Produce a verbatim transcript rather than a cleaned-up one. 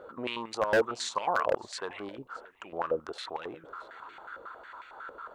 means all this sorrow, said he to one of the slaves.